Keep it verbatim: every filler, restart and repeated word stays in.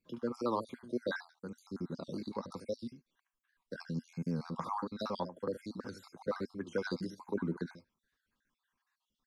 إذا مثلا عشان كده بنزل أي وقت فاضي يعني بحاول إن أنا ألعب كورة فيه بحيث أستفاد بالجسد كله كده.